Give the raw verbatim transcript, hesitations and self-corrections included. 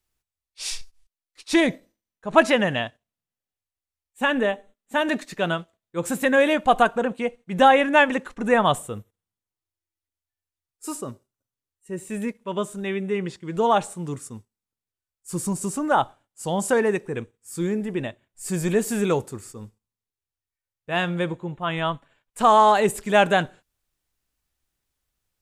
Şşş. Küçük. Kapa çeneni. Sen de. Sen de küçük hanım. Yoksa seni öyle bir pataklarım ki bir daha yerinden bile kıpırdayamazsın. Susun. Sessizlik babasının evindeymiş gibi dolaşsın dursun. Susun susun da son söylediklerim suyun dibine süzüle süzüle otursun. Ben ve bu kumpanyam ta eskilerden